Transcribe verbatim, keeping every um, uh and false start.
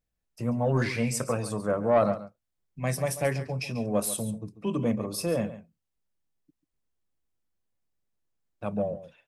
Tenho uma urgência para resolver agora, mas mais tarde eu continuo o assunto. Tudo bem para você? Tá bom.